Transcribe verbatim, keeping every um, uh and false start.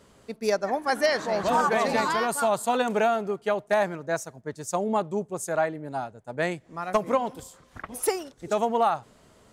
Olimpíada. Vamos fazer, gente? Vamos bem, gente. Olha só, só lembrando que ao término dessa competição, uma dupla será eliminada, tá bem? Maravilha. Estão prontos? Sim. Então vamos lá.